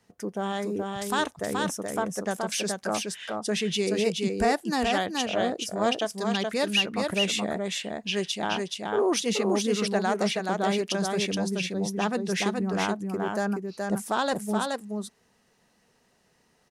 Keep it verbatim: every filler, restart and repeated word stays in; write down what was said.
tutaj, tutaj otwarte, otwarte, jest otwarte, jest otwarte na to wszystko, na to wszystko co się dzieje, co się dzieje. I pewne, I pewne rzeczy, rzeczy, zwłaszcza w tym najpierwszym, w tym najpierwszym okresie, okresie życia, życia, różnie się mówi, różne lata się podaje, często się mówi, że nawet do siedmiu lat, kiedy te fale w mózgu